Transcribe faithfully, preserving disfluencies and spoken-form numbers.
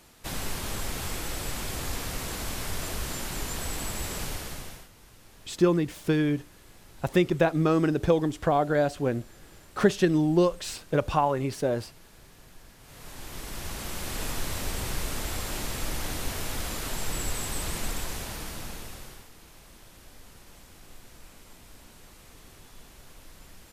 You still need food. I think of that moment in the Pilgrim's Progress when Christian looks at Apollo and he says,